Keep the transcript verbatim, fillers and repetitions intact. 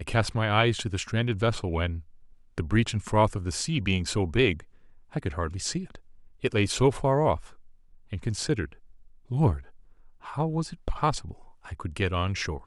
I cast my eyes to the stranded vessel when, the breach and froth of the sea being so big, I could hardly see it. It lay so far off, and considered, Lord, how was it possible I could get on shore?